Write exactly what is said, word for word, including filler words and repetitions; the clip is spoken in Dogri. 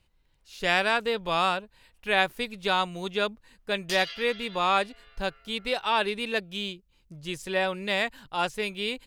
शैह्‌रै दे बाह्‌र ट्रैफिक जाम मूजब कंडक्टरै दी अवाज थक्की ते हारी दी लग्गी जिसलै उ'न्नै असें गी